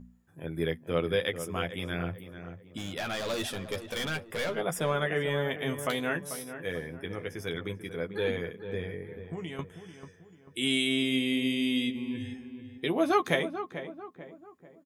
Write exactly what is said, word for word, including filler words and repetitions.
el director de Ex Machina y Annihilation, que estrena creo que la semana que viene en Fine Arts, eh, entiendo que sí sería el veintitrés de, de junio, y it was okay.